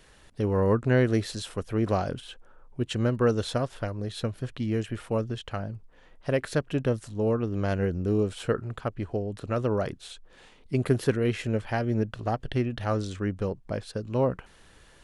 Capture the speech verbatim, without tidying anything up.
They were ordinary leases for three lives, which a member of the South family, some fifty years before this time, had accepted of the lord of the manor in lieu of certain copyholds and other rights, in consideration of having the dilapidated houses rebuilt by said lord.